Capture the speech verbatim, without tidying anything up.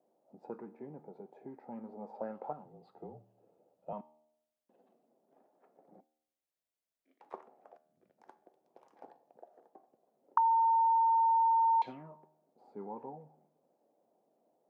Cedric Juniper, so two trainers in the same pattern, that's cool. Um, Sue Waddle.